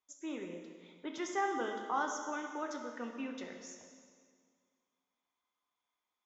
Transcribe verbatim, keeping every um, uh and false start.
period, which resembled Osborne portable computers.